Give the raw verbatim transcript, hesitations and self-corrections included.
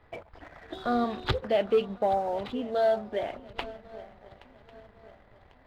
Um, that big ball. He loves that.